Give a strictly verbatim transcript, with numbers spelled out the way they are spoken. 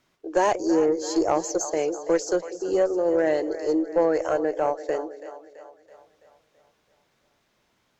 That year, she also sang for Sophia Loren in Boy on a Dolphin.